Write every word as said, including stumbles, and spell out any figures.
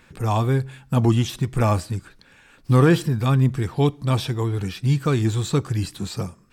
prave na božični praznik, na rojstni dan in prihod našega udeleženika Jezusa Kristusa.